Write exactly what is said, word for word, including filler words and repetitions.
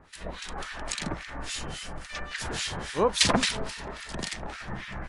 Whoops.